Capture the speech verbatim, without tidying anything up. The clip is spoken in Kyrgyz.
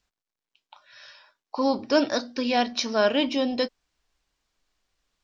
Клубдун ыктыярчылары жөнүндө